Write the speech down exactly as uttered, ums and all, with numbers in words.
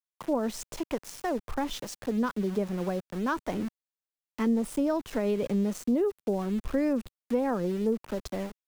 Of course, tickets so precious could not be given away for nothing, and the seal trade in this new form proved very lucrative.